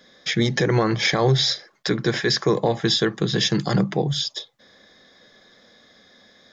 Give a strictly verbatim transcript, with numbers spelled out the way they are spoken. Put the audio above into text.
Schwieterman-Schauss took the fiscal officer position unopposed.